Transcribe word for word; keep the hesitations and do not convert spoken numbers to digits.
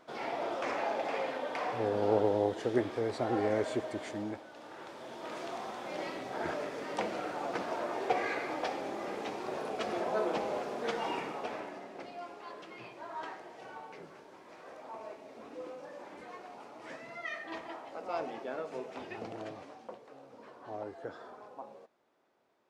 Oo, çok enteresan bir yere çıktık şimdi. Harika.